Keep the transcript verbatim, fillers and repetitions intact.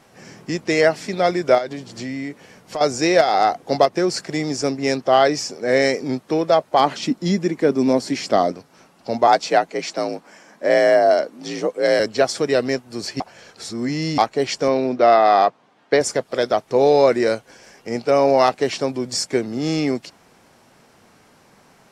e tem a finalidade de fazer a, combater os crimes ambientais é, em toda a parte hídrica do nosso estado. Combate a questão é, de, é, de assoreamento dos rios, a questão da pesca predatória, então a questão do descaminho.